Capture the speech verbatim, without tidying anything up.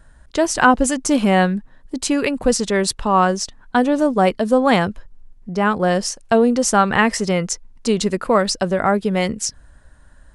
Just opposite to him, the two inquisitors paused under the light of the lamp, doubtless owing to some accident due to the course of their arguments.